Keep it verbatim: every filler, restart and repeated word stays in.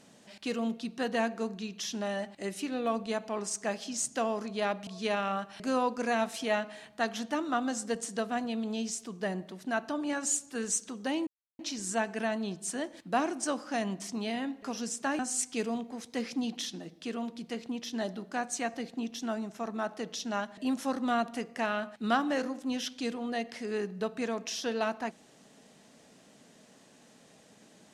kierunki pedagogiczne, filologia polska, historia, biologia, geografia. Także tam mamy zdecydowanie mniej studentów. Natomiast studenci z zagranicy bardzo chętnie korzystają z kierunków technicznych. Kierunki techniczne, edukacja techniczno-informatyczna, informatyka. Mamy również kierunek dopiero trzy lata